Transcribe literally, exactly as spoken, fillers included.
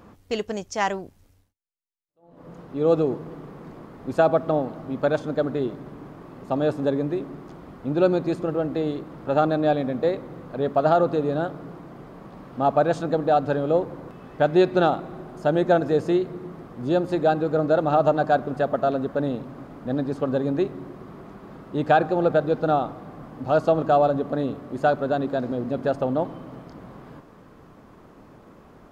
పిలుపునిచ్చారు. ఈరోజు విశాఖపట్నం ఈ పర్యటన కమిటీ సమావేశం జరిగింది. ఇందులో మేము తీసుకున్నటువంటి ప్రధాన నిర్ణయాలు ఏంటంటే, రేపు పదహారవ తేదీన మా పర్యటన కమిటీ ఆధ్వర్యంలో పెద్ద ఎత్తున సమీకరణ చేసి జీఎంసీ గాంధీ విగ్రహం ద్వారా మహాధర్నా కార్యక్రమం చేపట్టాలని చెప్పని నిర్ణయం తీసుకోవడం జరిగింది. ఈ కార్యక్రమంలో పెద్ద ఎత్తున భాగస్వాములు కావాలని చెప్పని విశాఖ ప్రజానీకానికి మేము విజ్ఞప్తి చేస్తూ ఉన్నాం.